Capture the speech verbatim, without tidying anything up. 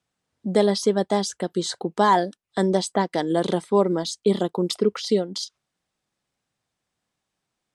De la seva tasca episcopal en destaquen les reformes i reconstruccions.